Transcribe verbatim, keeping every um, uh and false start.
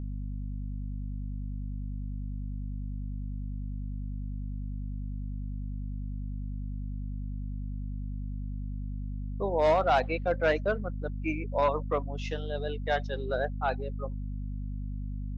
तो और आगे का ट्राई कर, मतलब कि और प्रमोशन लेवल क्या चल रहा है आगे।